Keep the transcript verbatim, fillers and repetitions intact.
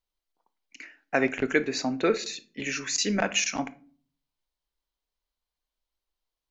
Avec le club de Santos, il joue six matchs en